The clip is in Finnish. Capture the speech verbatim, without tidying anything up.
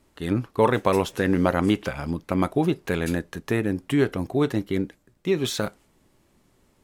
Koripallosta en ymmärrä mitään, mutta mä kuvittelen, että teidän työt on kuitenkin tietyssä